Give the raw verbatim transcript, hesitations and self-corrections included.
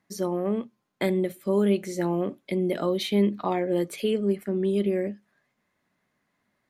zone and the photic zone in the ocean are relatively familiar.